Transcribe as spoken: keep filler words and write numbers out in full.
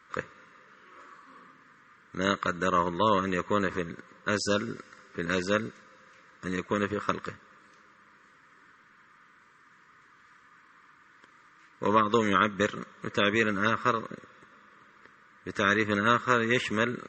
ما قدره الله أن يكون في الأزل في الأزل أن يكون في خلقه. وبعضهم يعبر بتعبير آخر بتعريف آخر يشمل